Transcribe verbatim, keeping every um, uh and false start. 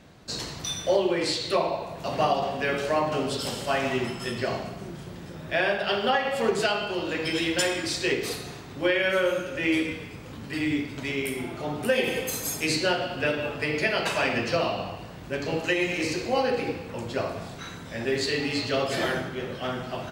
always talk about their problems of finding a job. And unlike, for example, like in the United States, where the, the, the complaint is not that they cannot find a job, the complaint is the quality of jobs. And they say these jobs aren't, you know, aren't up